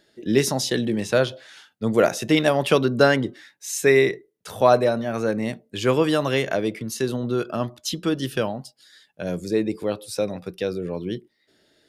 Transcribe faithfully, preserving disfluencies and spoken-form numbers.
l'essentiel du message. Donc voilà, c'était une aventure de dingue ces trois dernières années. Je reviendrai avec une saison deux un petit peu différente. Euh, vous allez découvrir tout ça dans le podcast d'aujourd'hui.